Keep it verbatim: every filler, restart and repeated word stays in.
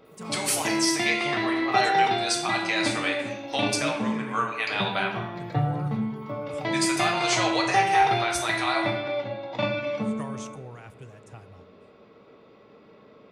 Don't fly to get here where you and I are doing this podcast from a hotel room in Birmingham, Alabama. It's the title of the show. What the heck happened last night, Kyle? Star score after that timeout.